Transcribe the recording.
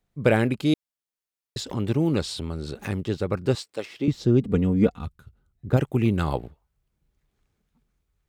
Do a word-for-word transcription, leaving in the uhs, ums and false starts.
برانڈ کِس أنٛدروٗنس منٛز امِچہِ زبردست تشریح سۭتۍ بنیوو یہِ اکھ گھرکُلی ناو۔